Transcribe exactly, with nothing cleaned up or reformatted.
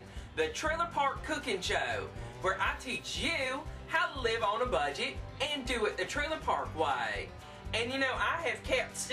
the Trailer Park Cooking Show, where I teach you how to live on a budget and do it the trailer park way. And you know, I have kept